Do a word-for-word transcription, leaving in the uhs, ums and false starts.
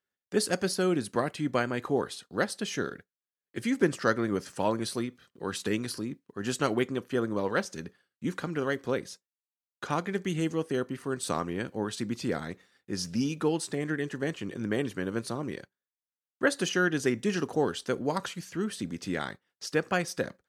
This episode is brought to you by my course, Rest Assured. If you've been struggling with falling asleep, or staying asleep, or just not waking up feeling well rested, you've come to the right place. Cognitive behavioral therapy for insomnia, or C B T I, is the gold standard intervention in the management of insomnia. Rest Assured is a digital course that walks you through C B T I, step by step,